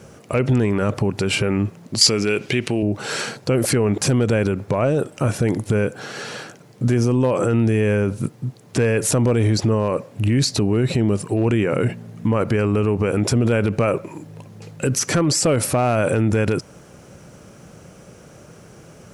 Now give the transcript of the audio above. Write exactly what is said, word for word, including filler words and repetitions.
opening up Audition so that people don't feel intimidated by it. I think that there's a lot in there that somebody who's not used to working with audio might be a little bit intimidated, but it's come so far in that it's